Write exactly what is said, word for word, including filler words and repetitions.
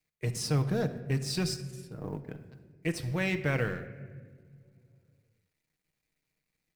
It's so good. It's just so good. It's way better